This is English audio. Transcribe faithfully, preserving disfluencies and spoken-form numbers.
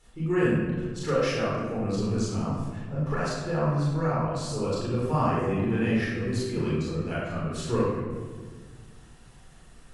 He grinned, stretched out the corners of his mouth, and pressed down his brows so as to defy the divination of his feelings under that kind of stroke.